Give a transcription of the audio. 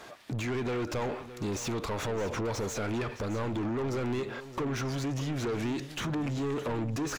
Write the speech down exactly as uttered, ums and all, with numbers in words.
durer dans le temps et ainsi votre enfant va pouvoir s'en servir pendant de longues années. Comme je vous ai dit, vous avez tous les liens en description.